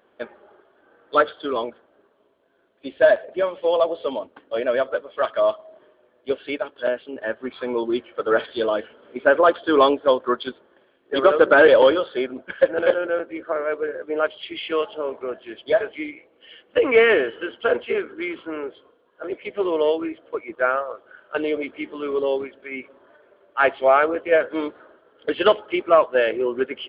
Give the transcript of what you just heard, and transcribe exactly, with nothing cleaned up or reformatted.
Yeah. Life's too long. He said, if you have a fallout with someone, or you know, you have a bit of a fracas, you'll see that person every single week for the rest of your life. He said, life's too long to hold grudges. You've got to bury it or you'll see them. no, no, no, no, you can't. I mean, life's too short to hold grudges. Yeah. Because you, thing is, there's plenty of reasons. I mean, people will always put you down, and there'll be people who will always be eye to eye with you. Mm. There's enough people out there who'll ridicule